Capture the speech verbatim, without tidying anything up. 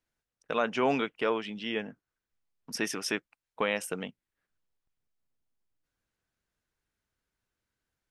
sei lá, Djonga, que é hoje em dia, né? Não sei se você conhece também.